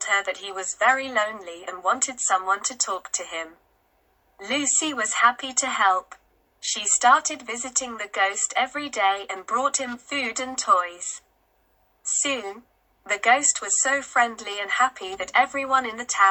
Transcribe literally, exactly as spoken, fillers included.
her that he was very lonely and wanted someone to talk to him. Lucy was happy to help. She started visiting the ghost every day and brought him food and toys. Soon, the ghost was so friendly and happy that everyone in the town